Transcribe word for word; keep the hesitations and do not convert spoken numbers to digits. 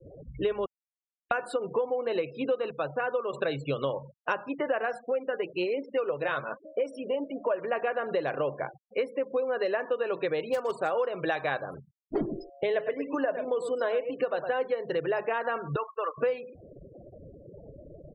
Le mostró a Watson cómo un elegido del pasado los traicionó. Aquí te darás cuenta de que este holograma es idéntico al Black Adam de La Roca. Este fue un adelanto de lo que veríamos ahora en Black Adam. En la película vimos una épica batalla entre Black Adam, Doctor Fate